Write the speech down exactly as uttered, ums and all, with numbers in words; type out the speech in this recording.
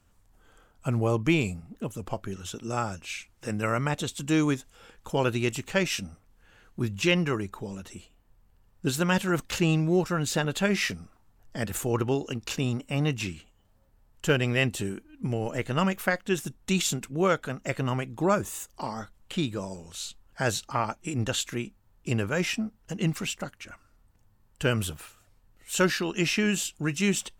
and well-being of the populace at large. Then there are matters to do with quality education, with gender equality. There's the matter of clean water and sanitation, and affordable and clean energy. Turning then to more economic factors, the decent work and economic growth are key goals, as are industry, innovation and infrastructure. In terms of social issues, reduced